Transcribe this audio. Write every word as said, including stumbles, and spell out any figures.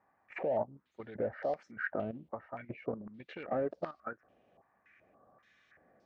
Form wurde der Schafsenstein wahrscheinlich schon im Mittelalter als